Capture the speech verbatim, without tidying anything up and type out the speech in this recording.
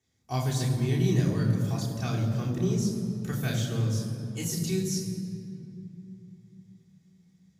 Offers a community network of hospitality companies, professionals, institutes,